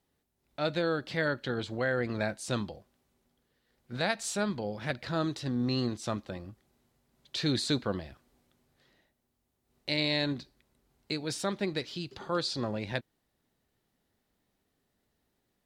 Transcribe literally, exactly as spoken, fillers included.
other characters wearing that symbol. That symbol had come to mean something to Superman. And it was something that he personally had.